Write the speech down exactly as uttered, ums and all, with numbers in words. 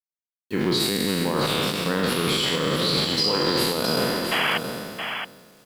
It was faintly marked, ran first strokes, slightly flat.